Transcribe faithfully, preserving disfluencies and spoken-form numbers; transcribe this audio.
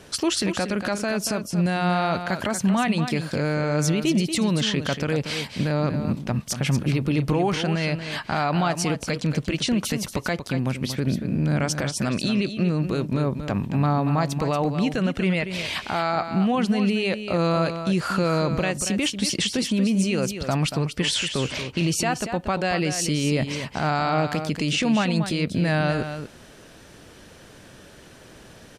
слушателей, которые касаются э, как раз маленьких э, зверей, детенышей, которые, э, там, скажем, или были брошены э, матерью по каким-то причинам, кстати, по каким, может быть, вы расскажете нам, или ну, там, мать была убита, например. А можно ли э, их брать себе, что, что с ними делать? Потому что вот пишут, что и лисята попадались, и э, какие-то еще маленькие... Э,